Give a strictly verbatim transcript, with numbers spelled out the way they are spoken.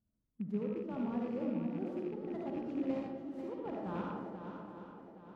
ஜோதிகா மாதிரியே